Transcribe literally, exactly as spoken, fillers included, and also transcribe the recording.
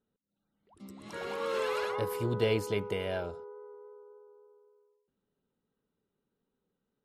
A few days later